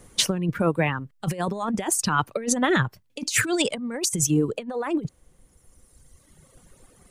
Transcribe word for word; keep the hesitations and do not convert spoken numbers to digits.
learning program, available on desktop or as an app. It truly immerses you in the language.